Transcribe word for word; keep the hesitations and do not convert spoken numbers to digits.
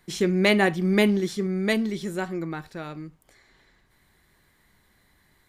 Männer, die männliche, männliche Sachen gemacht haben.